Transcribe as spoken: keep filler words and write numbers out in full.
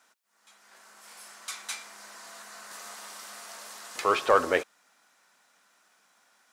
First started making